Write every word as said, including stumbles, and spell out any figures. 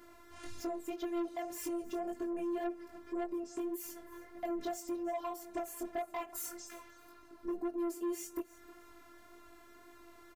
Song featuring M C Jonathan William, Robin Sims, and Justin Morehouse plus Super X. The good news is